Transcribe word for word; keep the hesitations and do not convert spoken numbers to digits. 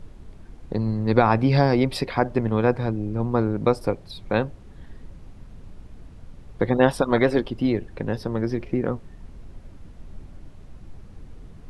ان بعديها يمسك حد من ولادها اللي هم الباستردز، فاهم؟ فكان هيحصل مجازر كتير، كان هيحصل مجازر كتير أوي.